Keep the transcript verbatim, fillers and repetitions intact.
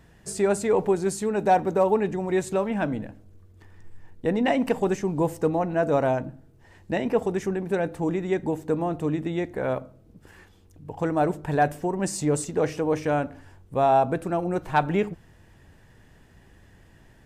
سیاسی اپوزیسیون در به داغون جمهوری اسلامی همینه. یعنی نه اینکه خودشون گفتمان ندارن، نه اینکه خودشون نمیتونن تولید یک گفتمان، تولید یک به قول معروف پلتفرم سیاسی داشته باشن و بتونن اونو تبلیغ